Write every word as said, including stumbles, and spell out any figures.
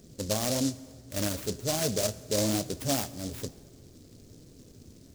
the bottom, and our supply duct going out the top. Now, the